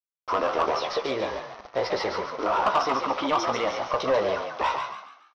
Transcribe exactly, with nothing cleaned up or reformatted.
Point d'interrogation. Il. Est-ce que c'est vous? Non, enfin c'est vous que mon client s'est mêlé à ça. Continuez à lire.